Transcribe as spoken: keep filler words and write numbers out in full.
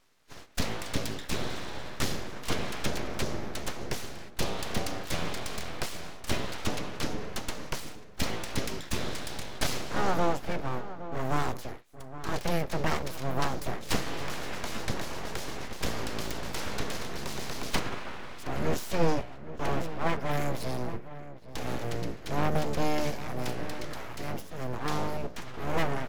All those people were vultures. All three Tibetans were vultures. So you see those programs in, in Normandy and in, in Holland, wherever,